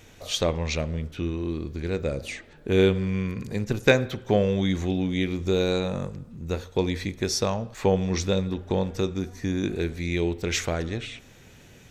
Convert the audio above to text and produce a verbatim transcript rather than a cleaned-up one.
estavam já muito degradados. Entretanto, com o evoluir da, da requalificação, fomos dando conta de que havia outras falhas